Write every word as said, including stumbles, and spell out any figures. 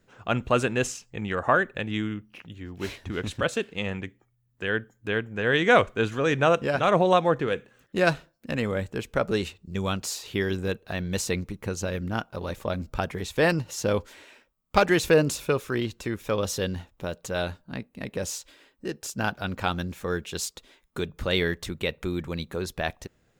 unpleasantness in your heart and you you wish to express it, and there there there you go. There's really not yeah. not a whole lot more to it. Yeah. Anyway, there's probably nuance here that I'm missing because I am not a lifelong Padres fan. So Padres fans, feel free to fill us in. But uh, I, I guess it's not uncommon for just good player to get booed when he goes back to